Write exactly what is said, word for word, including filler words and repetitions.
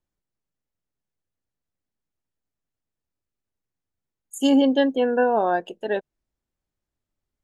Sí, sí, te entiendo a qué te refieres.